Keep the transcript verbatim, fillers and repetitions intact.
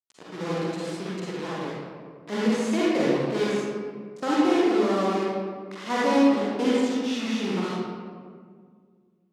going to speak together. And the second is something along having an institution